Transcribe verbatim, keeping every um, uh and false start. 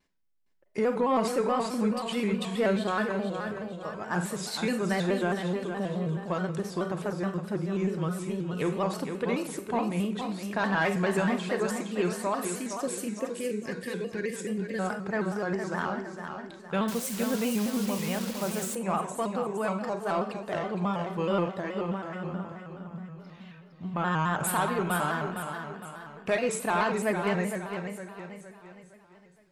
Eu gosto, eu gosto muito de, de viajar com, assistindo, né? Viajar junto com quando a pessoa está fazendo turismo, assim. Eu gosto principalmente dos canais, mas eu não chego a seguir, eu só assisto assim porque acaba aparecendo para visualizar. Eu não estou seguindo nenhum momento, mas assim, ó, quando é um casal que pega uma van, pega uma, uma sabe, uma, pega a estrada e vai ver, né?